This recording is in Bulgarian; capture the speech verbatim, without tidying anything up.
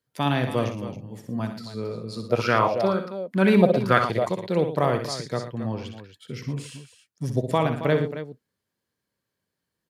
Това не е важно в момента за, за държавата. Нали, имате два хеликоптера, оправите се както можете. Всъщност, в буквален превод